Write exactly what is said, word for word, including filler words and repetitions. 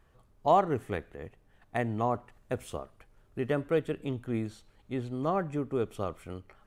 or reflected and not absorbed. The temperature increase is not due to absorption